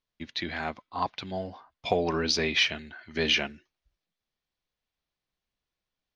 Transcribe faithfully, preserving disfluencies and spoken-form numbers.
to have optimal polarization vision.